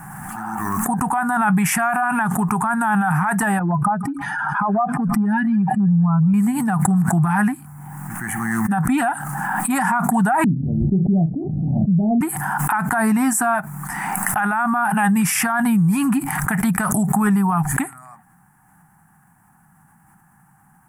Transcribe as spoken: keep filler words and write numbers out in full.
kutokana na bishara na kutokana na haja ya wakati hawapo tayari kumwamini na kumkubali. Na pia yeye hakudai bali akaeleza alama na nishani nyingi katika ukweli wake.